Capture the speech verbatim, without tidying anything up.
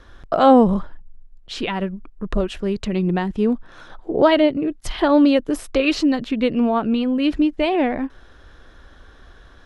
Oh, she added reproachfully, turning to Matthew. Why didn't you tell me at the station that you didn't want me and leave me there?